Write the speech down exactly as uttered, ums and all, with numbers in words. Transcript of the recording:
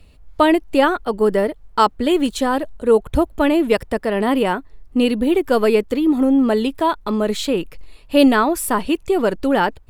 पण त्या अगोदर आपले विचार रोखठोकपणे व्यक्त करणाऱ्या निर्भीड कवयित्री म्हणून मल्लिका अमर शेख हे नाव साहित्य वर्तुळात